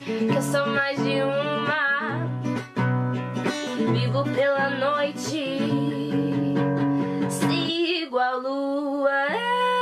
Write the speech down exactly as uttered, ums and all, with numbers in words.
que eu sou mais de uma, vivo pela noite, sigo a lua.